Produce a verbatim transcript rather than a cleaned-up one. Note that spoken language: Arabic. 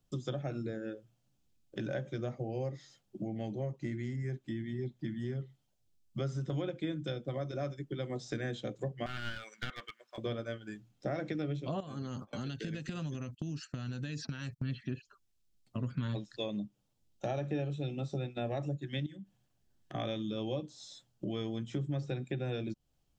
بصراحة ال- الأكل ده حوار وموضوع كبير كبير كبير. بس طب أقول لك إيه، أنت طب بعد القعدة دي كلها ما استناش هتروح معانا ونجرب المطعم ده ولا نعمل إيه؟ تعالى كده يا باشا اه انا ونعمل انا كده كده ما تقريبا. جربتوش، فانا دايس معاك، ماشي قشطة. اروح معاك. خلصانة. تعالى كده يا باشا مثلا أبعت لك المنيو على الواتس و- ونشوف مثلا كده